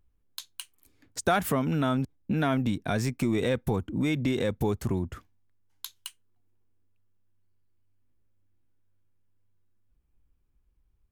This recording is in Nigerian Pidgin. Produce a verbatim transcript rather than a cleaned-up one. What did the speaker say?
Start from Nnamdi Azikiwe Airport wey dey Airport Road.